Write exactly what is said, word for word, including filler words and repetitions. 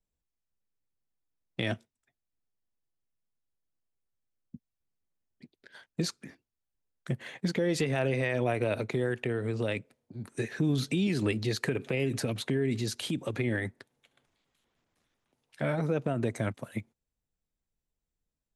Yeah. It's it's crazy how they had like a, a character who's like who's easily just could have faded to obscurity, just keep appearing. I, I found that kind of funny.